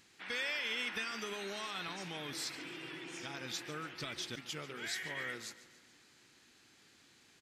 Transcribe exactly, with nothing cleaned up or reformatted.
Down to the one, almost got his third touchdown. Each other as far as